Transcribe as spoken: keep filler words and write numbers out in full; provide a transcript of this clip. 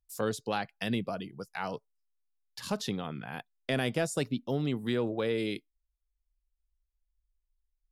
first Black anybody without touching on that. And I guess like the only real way